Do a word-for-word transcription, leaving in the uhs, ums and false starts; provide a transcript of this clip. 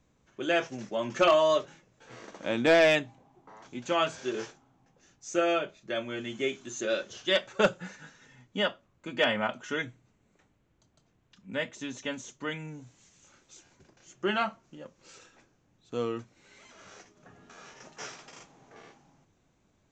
We left him one call, and then he tries to search, then we'll negate the search. Yep. Yep, good game actually. Next is against Spring Sprinter. Yep. So